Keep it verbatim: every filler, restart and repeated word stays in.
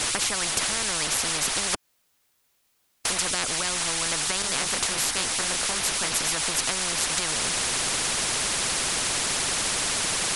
I shall eternally see his evil into that well-hole in a vain effort to escape from the consequences of his own doing.